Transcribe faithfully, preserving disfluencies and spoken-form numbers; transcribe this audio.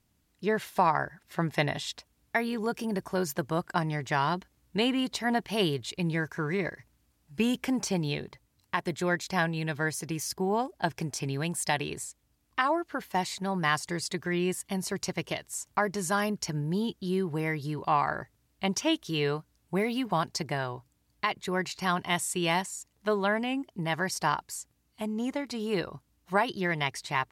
You're far from finished. Are you looking to close the book on your job? Maybe turn a page in your career? Be continued at the Georgetown University School of Continuing Studies. Our professional master's degrees and certificates are designed to meet you where you are and take you where you want to go. At Georgetown S C S, the learning never stops, and neither do you. Write your next chapter